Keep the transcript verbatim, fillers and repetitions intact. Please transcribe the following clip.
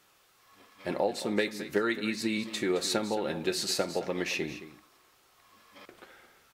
and also makes it very easy to assemble and disassemble the machine.